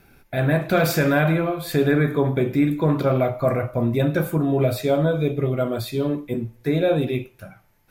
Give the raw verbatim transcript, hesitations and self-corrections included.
En estos escenarios se debe competir contra las correspondientes formulaciones de programación entera directa.